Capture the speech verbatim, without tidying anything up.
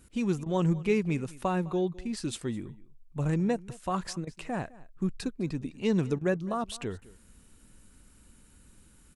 He was the one who gave me the five gold pieces for you. But I met the fox and the cat, who took me to the inn of the Red Lobster.